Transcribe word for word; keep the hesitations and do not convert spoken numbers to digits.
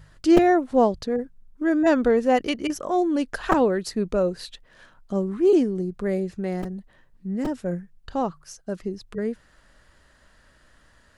Dear Walter, remember that it is only cowards who boast. A really brave man never talks of his bravery.